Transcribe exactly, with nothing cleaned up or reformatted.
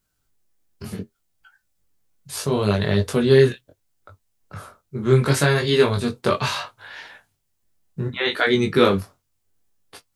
そうだね。とりあえず、文化祭の日でもちょっと、あ匂い嗅ぎに行くわ。